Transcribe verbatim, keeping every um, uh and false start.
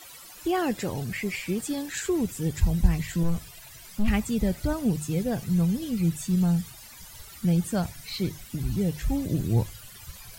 第二种是时间数字崇拜说。你还记得端午节的农历日期吗？没错，是五月初五。